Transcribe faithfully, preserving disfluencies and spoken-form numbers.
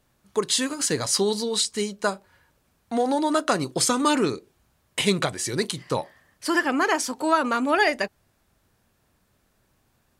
これ中学生が想像していたものの中に収まる変化ですよね、きっと。そうだからまだそこは守られた